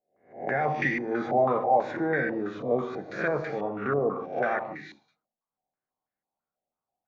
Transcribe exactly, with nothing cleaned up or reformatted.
Gaffney is one of Australia's most successful and durable jockeys.